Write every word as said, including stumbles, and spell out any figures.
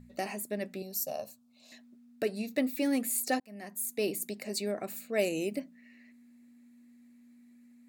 that has been abusive, but you've been feeling stuck in that space because you're afraid